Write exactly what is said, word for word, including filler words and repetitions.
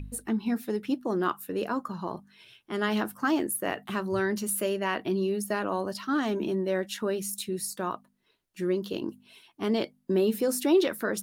I'm here for the people, not for the alcohol. And I have clients that have learned to say that and use that all the time in their choice to stop drinking. And it may feel strange at first.